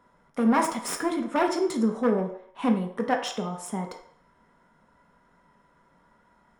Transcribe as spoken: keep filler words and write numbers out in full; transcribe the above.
"They must have scooted right into the hall," Henny, the Dutch doll, said.